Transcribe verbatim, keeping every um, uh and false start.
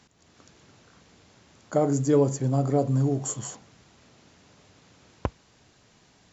как сделать виноградный уксус